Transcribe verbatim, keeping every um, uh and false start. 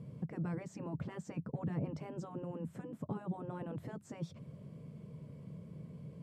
Barissimo Classic oder Intenso nun fünf Euro neunundvierzig.